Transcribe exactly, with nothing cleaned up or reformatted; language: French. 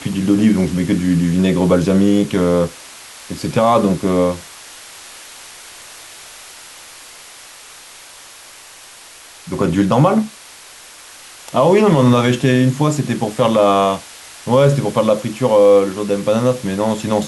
Puis d'huile d'olive, donc je mets que du, du vinaigre balsamique, euh, et cetera. Donc euh, de quoi, d'huile normale? Ah oui, non, mais on en avait acheté une fois, c'était pour faire de la... Ouais, c'était pour faire de la friture euh, le jour d'empanadas, mais non, sinon